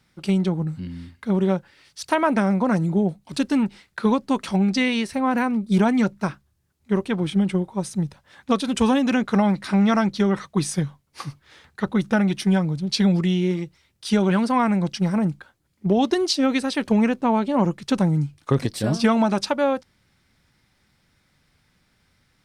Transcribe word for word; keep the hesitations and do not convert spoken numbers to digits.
개인적으로는. 음. 그러니까 우리가 수탈만 당한 건 아니고 어쨌든 그것도 경제 생활의 한 일환이었다. 이렇게 보시면 좋을 것 같습니다. 어쨌든 조선인들은 그런 강렬한 기억을 갖고 있어요. 갖고 있다는 게 중요한 거죠. 지금 우리의 기억을 형성하는 것 중에 하나니까. 모든 지역이 사실 동일했다고 하기는 어렵겠죠, 당연히. 그렇겠죠. 지역마다 차별